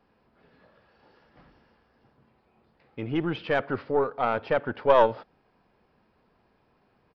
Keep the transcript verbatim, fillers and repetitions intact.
In Hebrews chapter four, uh, chapter twelve,